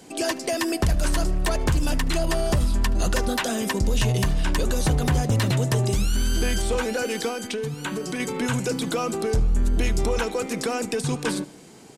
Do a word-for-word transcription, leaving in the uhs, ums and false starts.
Girl, them me take us up, what in my trouble. I got no time for bullshit. Your girl so come daddy can put it in. Big song in the country, the big bill that you can't pay. Big ball like what you can't, super.